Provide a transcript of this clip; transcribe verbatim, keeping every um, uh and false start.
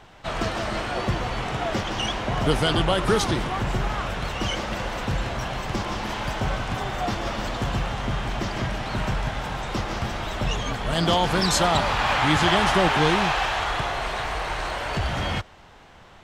Defended by Christie. Randolph inside. He's against Oakley.